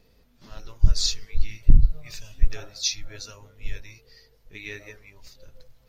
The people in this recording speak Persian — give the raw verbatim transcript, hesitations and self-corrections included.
معلوم هست چی میگی؟ میفهمی داری چی به زبون میاری؟ به گریه میافتد